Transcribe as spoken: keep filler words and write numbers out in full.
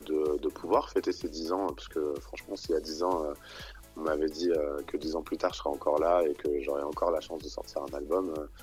de, de pouvoir fêter ces dix ans, parce que franchement, s'il y a dix ans, euh, on m'avait dit euh, que dix ans plus tard, je serais encore là et que j'aurais encore la chance de sortir un album, euh,